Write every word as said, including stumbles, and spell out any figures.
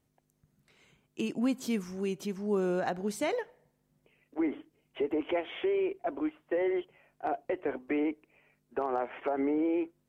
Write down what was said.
Et où étiez-vous? Étiez-vous euh, à Bruxelles? Oui, j'étais caché à Bruxelles, à Etterbeek, dans la famille